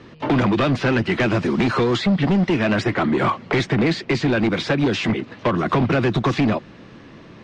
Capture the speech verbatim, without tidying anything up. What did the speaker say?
Una mudanza, la llegada de un hijo o simplemente ganas de cambio. Este mes es el aniversario Schmidt. Por la compra de tu cocina